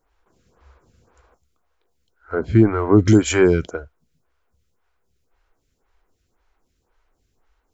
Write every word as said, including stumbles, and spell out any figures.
афина выключи это